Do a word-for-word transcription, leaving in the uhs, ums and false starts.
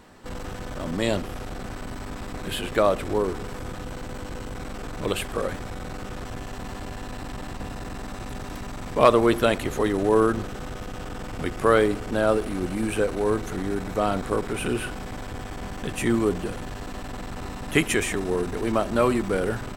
Amen. This is God's word. Well, let's pray. Father, we thank you for your word. We pray now that you would use that word for your divine purposes, that you would teach us your word, that we might know you better,